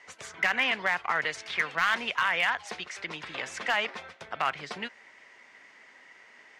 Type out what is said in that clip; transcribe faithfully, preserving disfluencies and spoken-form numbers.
Ghanaian rap artist Kirani Ayat speaks to me via Skype about his new